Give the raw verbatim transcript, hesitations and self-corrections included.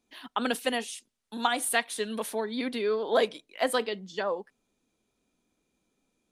I'm gonna finish my section before you do, like, as like a joke.